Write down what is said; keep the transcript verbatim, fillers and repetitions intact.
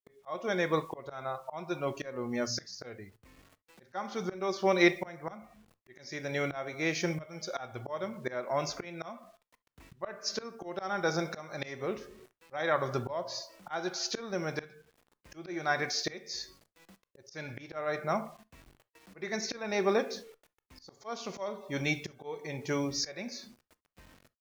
how to enable Cortana on the Nokia Lumia six thirty. It comes with Windows Phone eight point one. You can see the new navigation buttons at the bottom. They are on screen now. But still Cortana doesn't come enabled right out of the box, as it's still limited to the United States. It's in beta right now, but you can still enable it. So first of all, you need to go into settings.